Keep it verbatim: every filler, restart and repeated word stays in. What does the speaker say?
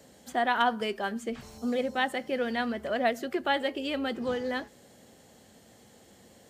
सारा आप गए काम से और मेरे पास आके रोना मत और हर्षू के पास आके ये मत बोलना